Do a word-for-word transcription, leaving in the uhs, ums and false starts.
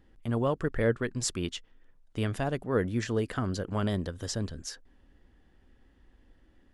In a well-prepared written speech, the emphatic word usually comes at one end of the sentence.